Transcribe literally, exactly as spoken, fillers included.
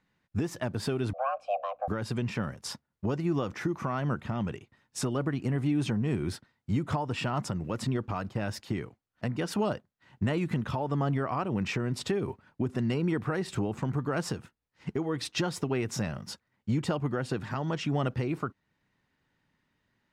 This episode is brought to you by Progressive Insurance. Whether you love true crime or comedy, celebrity interviews or news, you call the shots on what's in your podcast queue. And guess what? Now you can call them on your auto insurance too with the Name Your Price tool from Progressive. It works just the way it sounds. You tell Progressive how much you want to pay for